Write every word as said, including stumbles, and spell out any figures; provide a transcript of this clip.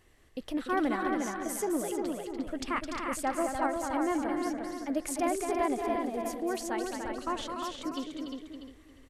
It can harmonize, assimilate, and protect the several parts and members, and extend the benefit of its foresight and precautions to each.